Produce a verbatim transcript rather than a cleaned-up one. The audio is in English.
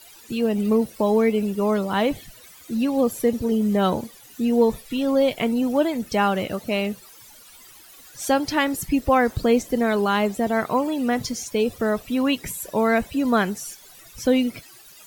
you and move forward in your life, you will simply know. You will feel it and you wouldn't doubt it, okay? Sometimes people are placed in our lives that are only meant to stay for a few weeks or a few months. So you